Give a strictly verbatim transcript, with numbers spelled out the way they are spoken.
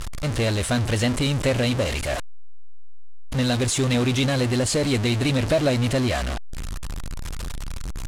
e alle fan presenti in terra iberica. Nella versione originale della serie, Daydreamer parla in italiano.